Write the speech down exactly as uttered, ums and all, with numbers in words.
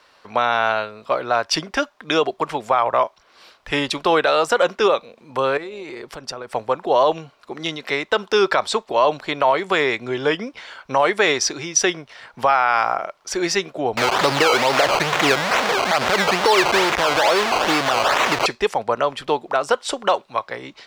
mà gọi là chính thức đưa bộ quân phục vào đó, thì chúng tôi đã rất ấn tượng với phần trả lời phỏng vấn của ông, cũng như những cái tâm tư cảm xúc của ông khi nói về người lính, nói về sự hy sinh và sự hy sinh của một đồng đội mà ông đã chứng kiến. Bản thân chúng tôi khi theo dõi, khi mà được trực tiếp phỏng vấn ông, chúng tôi cũng đã rất xúc động vào cái